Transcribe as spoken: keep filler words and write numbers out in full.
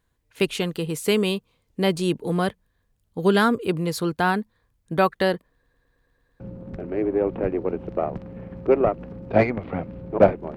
Fiction के हिस्से में नजीब उमर, गुलाम इब्न सुल्तान, doctor And maybe they'll tell you what it's about. Good luck. Thank you, my friend. Bye.